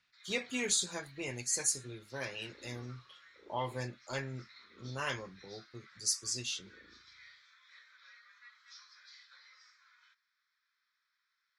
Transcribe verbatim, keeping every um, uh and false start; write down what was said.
He appears to have been excessively vain and of an unamiable disposition.